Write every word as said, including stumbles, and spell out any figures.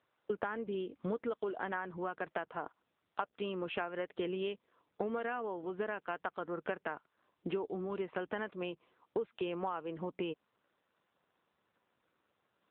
سلطان بھی مطلق العنان ہوا کرتا تھا، اپنی مشاورت کے لیے امراء و وزراء کا تقرر کرتا جو امور سلطنت میں اس کے معاون ہوتے۔